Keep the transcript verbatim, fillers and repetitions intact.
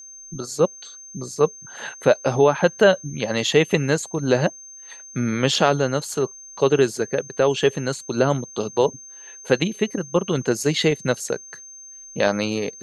بالظبط بالظبط. فهو حتى يعني شايف الناس كلها مش على نفس قدر الذكاء بتاعه، شايف الناس كلها مضطهداه. فدي فكرة برضو انت ازاي شايف نفسك يعني.